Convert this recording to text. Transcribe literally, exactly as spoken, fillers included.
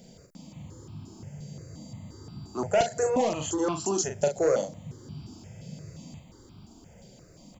Ну как ты можешь не услышать такое?